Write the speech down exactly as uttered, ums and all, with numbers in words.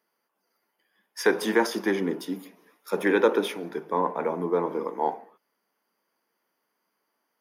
Cette diversité génétique traduit l'adaptation des pins à leur nouvel environnement.